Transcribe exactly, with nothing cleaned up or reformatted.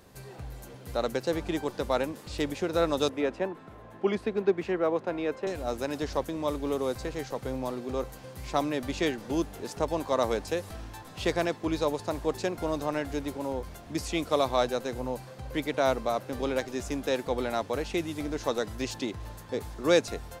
তারা বেচা বিক্রি করতে পারেন সেই বিষয়টা তারা নজর দিয়েছেন। পুলিশে কিন্তু বিশেষ ব্যবস্থা নিয়েছে। রাজধানীর যে শপিং মলগুলো রয়েছে সেই শপিং মলগুলোর সামনে বিশেষ বুথ স্থাপন করা হয়েছে, সেখানে পুলিশ অবস্থান করছেন। কোনো ধরনের যদি কোনো বিশৃঙ্খলা হয়, যাতে কোনো ক্রিকেটার বা আপনি বলে রাখি যে ছিনতাইয়ের কবলে না পড়ে, সেই দিকে কিন্তু সজাগ দৃষ্টি রয়েছে।